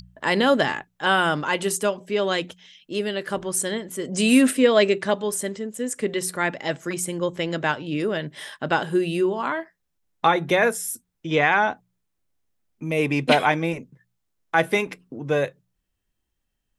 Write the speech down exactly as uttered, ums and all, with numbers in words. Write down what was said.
I know that. Um, I just don't feel like even a couple sentences. Do you feel like a couple sentences could describe every single thing about you and about who you are? I guess, yeah, maybe. But I mean, I think the